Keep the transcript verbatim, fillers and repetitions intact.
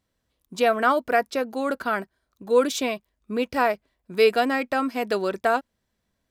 जेवणा उपरांतचें गोड खाण, गोडशें, मिठाय, वेगन आयटम हें दवरता ?